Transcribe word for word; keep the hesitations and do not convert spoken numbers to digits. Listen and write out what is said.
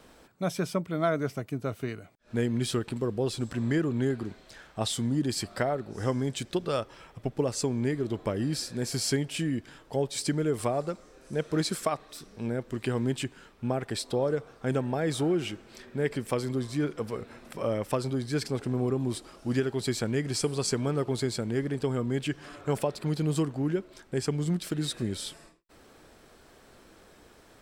Na sessão plenária desta quinta-feira. Né, ministro Joaquim Barbosa, sendo o primeiro negro a assumir esse cargo, realmente toda a população negra do país, né, se sente com autoestima elevada, né, por esse fato, né, porque realmente marca a história, ainda mais hoje, né, que fazem dois dias, fazem dois dias que nós comemoramos o Dia da Consciência Negra, estamos na Semana da Consciência Negra, então realmente é um fato que muito nos orgulha, né, e estamos muito felizes com isso.